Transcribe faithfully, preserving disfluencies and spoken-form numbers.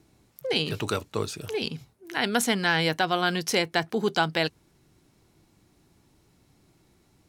niin. ja tukevat toisiaan. Niin, näin mä sen näen ja tavallaan nyt se, että puhutaan pelkästään